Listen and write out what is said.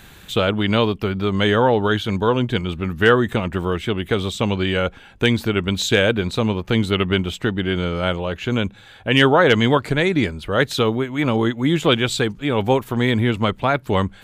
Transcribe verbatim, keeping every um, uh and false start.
side, we know that the, the mayoral race in Burlington has been very controversial because of some of the uh, things that have been said and some of the things that have been distributed in that election. And and you're right. I mean, we're Canadians, right? So we you know we, we usually just say, you know, vote for me and here's my platform.